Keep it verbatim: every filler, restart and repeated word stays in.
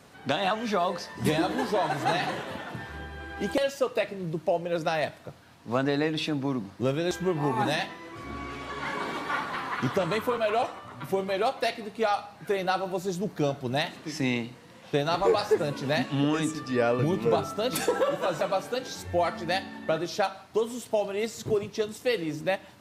Ganhava os jogos. Ganhava os jogos, né? E quem era o seu técnico do Palmeiras na época? Vanderlei Luxemburgo. Vanderlei Luxemburgo, né? E também foi o melhor, foi o melhor técnico que treinava vocês no campo, né? Sim. Treinava bastante, né? Muito. Esse diálogo. Muito, mano. Bastante. E fazia bastante esporte, né? Pra deixar todos os palmeirenses e corintianos felizes, né?